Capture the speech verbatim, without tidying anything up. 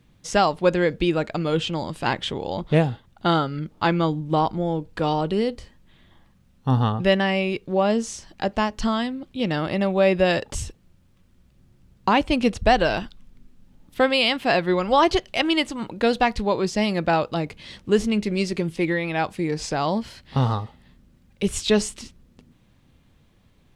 self, whether it be like emotional or factual. Yeah. Um, I'm a lot more guarded uh-huh. than I was at that time, you know, in a way that I think it's better for me and for everyone. Well, I just, I mean, it goes back to what we're saying about like listening to music and figuring it out for yourself. Uh-huh. It's just,